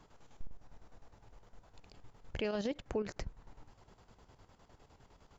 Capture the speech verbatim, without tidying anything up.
приложить пульт